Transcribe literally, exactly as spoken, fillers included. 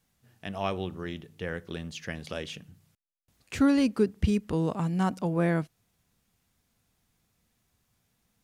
and I will read Derek Lin's translation. Truly good people are not aware of